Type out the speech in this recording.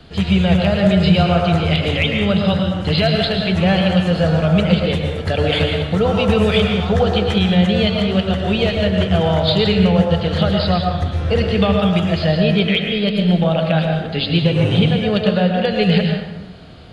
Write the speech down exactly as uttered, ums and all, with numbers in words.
فيما كان من زيارات لأهل العلم والفضل تجالسا في الله وتزاورا من أجله، وترويح القلوب بروح الأخوة الإيمانية وتقوية لأواصر المودة الخالصة، ارتباطا بالأسانيد العلمية المباركة، وتجديدا للهمم وتبادلا للهم